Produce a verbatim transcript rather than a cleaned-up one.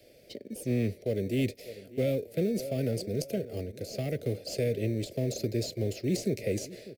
Mm, what indeed. Well, Finland's Finance Minister, Annika Saarikko, said in response to this most recent case